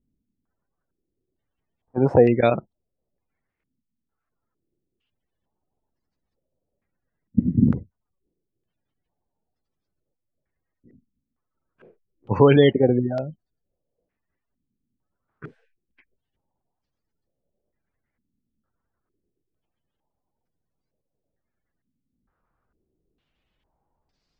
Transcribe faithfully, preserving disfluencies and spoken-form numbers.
ये तो सही कहा। वो लेट कर दिया।